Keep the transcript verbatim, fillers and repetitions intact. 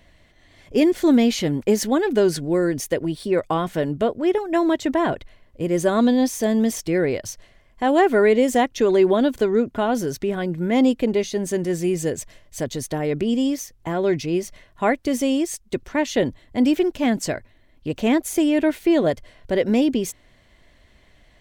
Inflammation is one of those words that we hear often, but we don't know much about. It is ominous and mysterious. However, it is actually one of the root causes behind many conditions and diseases, such as diabetes, allergies, heart disease, depression, and even cancer. You can't see it or feel it, but it may be.